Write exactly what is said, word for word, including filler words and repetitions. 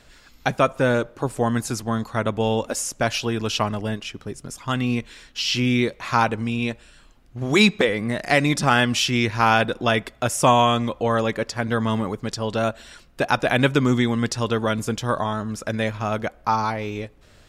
I thought the performances were incredible, especially Lashana Lynch, who plays Miss Honey. She had me weeping anytime she had like a song or like a tender moment with Matilda. The, at the end of the movie when Matilda runs into her arms and they hug, I